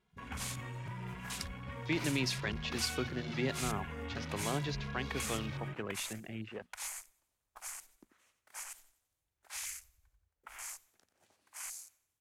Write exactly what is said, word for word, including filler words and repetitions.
Vietnamese French is spoken in Vietnam, which has the largest francophone population in Asia.